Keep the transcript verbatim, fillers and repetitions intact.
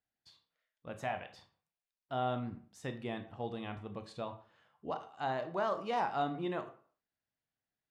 Let's have it, um, said Ghent, holding onto the book still. Well, uh, well, yeah, um, you know,